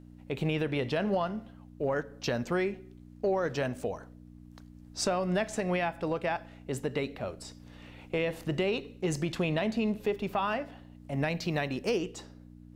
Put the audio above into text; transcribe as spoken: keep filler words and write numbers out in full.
It can either be a Gen one or Gen three or a Gen four. So next thing we have to look at is the date codes. If the date is between nineteen fifty-five and nineteen ninety-eight,